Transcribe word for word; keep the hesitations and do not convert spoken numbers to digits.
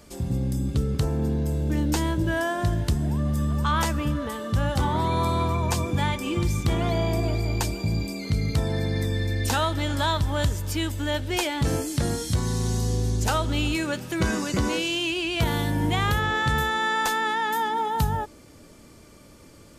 To oblivion, told me you were through with me, and now